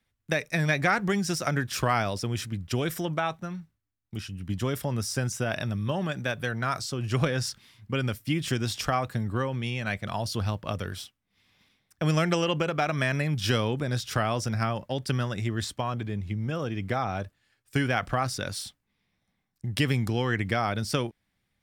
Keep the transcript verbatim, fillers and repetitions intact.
that and that God brings us under trials, and we should be joyful about them. We should be joyful in the sense that in the moment that they're not so joyous, but in the future, this trial can grow me and I can also help others. And we learned a little bit about a man named Job and his trials and how ultimately he responded in humility to God through that process, giving glory to God. And so